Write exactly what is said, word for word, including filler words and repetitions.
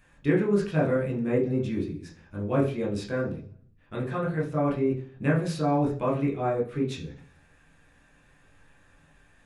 Deirdre was clever in maidenly duties and wifely understanding, and Connachar thought he never saw with bodily eye a creature